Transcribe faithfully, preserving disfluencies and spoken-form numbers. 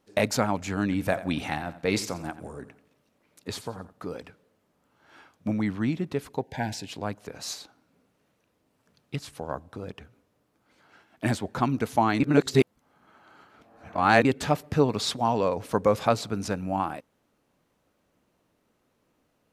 exile journey that we have based on that word is for our good. When we read a difficult passage like this, it's for our good. And as we'll come to find, even if it'll be a tough pill to swallow for both husbands and wives,